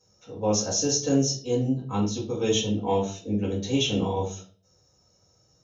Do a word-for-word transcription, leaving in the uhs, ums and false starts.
was assistance in and supervision of implementation of